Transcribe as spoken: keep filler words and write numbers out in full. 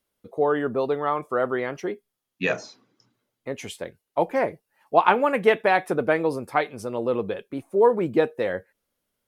core you're building around for every entry? Yes. Interesting. Okay. Well, I want to get back to the Bengals and Titans in a little bit. Before we get there,